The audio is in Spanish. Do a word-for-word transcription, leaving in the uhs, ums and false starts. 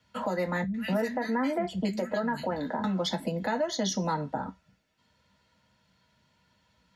hijo de Manuel Fernández y Petrona Cuenca, ambos afincados en Sumampa.